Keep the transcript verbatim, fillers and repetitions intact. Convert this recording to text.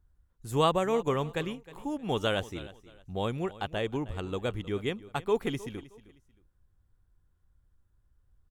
যোৱাবাৰৰ গৰমকালি খুব মজাৰ আছিল। মই মোৰ আটাইবোৰ ভাললগা ভিডিঅ' গে'ম আকৌ খেলিছিলোঁ।